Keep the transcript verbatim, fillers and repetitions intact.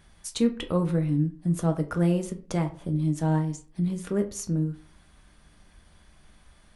stooped over him and saw the glaze of death in his eyes and his lips move.